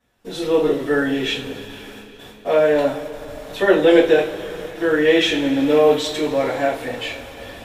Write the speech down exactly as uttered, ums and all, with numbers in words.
This is a little bit of a variation. I uh, try to limit that variation in the nodes to about a half inch.